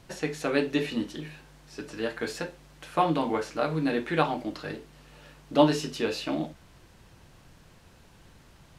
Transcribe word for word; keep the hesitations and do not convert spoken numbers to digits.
c'est que ça va être définitif. C'est-à-dire que cette forme d'angoisse-là, vous n'allez plus la rencontrer dans des situations